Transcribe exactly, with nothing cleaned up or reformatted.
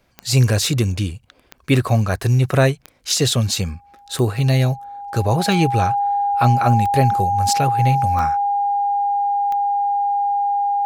जिंगा सिदों दि बिरखं गाथोननिफ्राय स्टेशनसिम सौहैनायाव गोबाव जायोब्ला आं आंनि ट्रेनखौ मोनस्लाबहैनाय नङा।